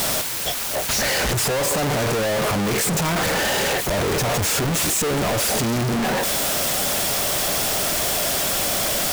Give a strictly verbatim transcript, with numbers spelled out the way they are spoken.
Bevor es dann bei der, am nächsten Tag, bei der Etappe fünfzehn auf die